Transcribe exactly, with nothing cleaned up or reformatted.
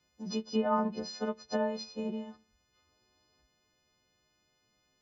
Дикий ангел, сорок вторая серия.